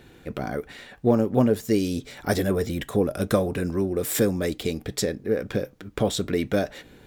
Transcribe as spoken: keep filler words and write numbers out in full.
about one of one of the, I don't know whether you'd call it a golden rule of filmmaking, possibly, but